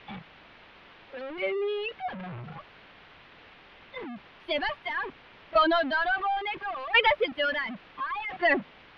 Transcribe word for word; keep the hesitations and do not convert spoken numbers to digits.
それにいいかな。セバスチャン、この泥棒猫を追い出してちょうだい。早く。